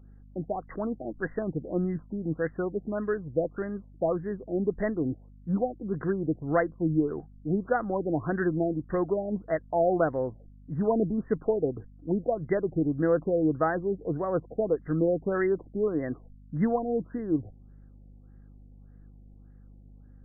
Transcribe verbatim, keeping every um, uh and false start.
In fact, twenty-five percent of N U students are service members, veterans, spouses, and dependents. You want the degree that's right for you. We've got more than one hundred ninety programs at all levels. You want to be supported. We've got dedicated military advisors as well as credit for military experience. You want to achieve.